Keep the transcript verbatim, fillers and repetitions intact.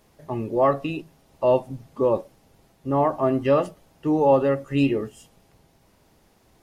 unworthy of God, nor unjust to other creatures.